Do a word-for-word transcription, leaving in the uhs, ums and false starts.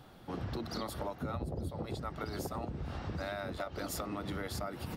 tudo que nós colocamos, principalmente na preleção, né, já pensando no adversário que